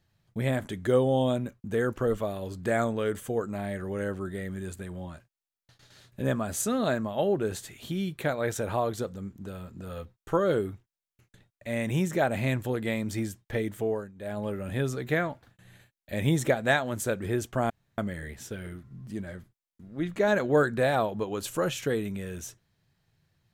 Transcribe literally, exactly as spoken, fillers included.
We have to go on their profiles, download Fortnite or whatever game it is they want. And then my son, my oldest, he kind of, like I said, hogs up the, the, the pro, and he's got a handful of games he's paid for and downloaded on his account. And he's got that one set to his primary. So, you know, we've got it worked out, but what's frustrating is